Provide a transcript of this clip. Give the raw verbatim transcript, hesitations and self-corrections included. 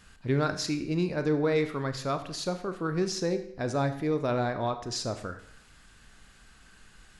I do not see any other way for myself to suffer for his sake, as I feel that I ought to suffer.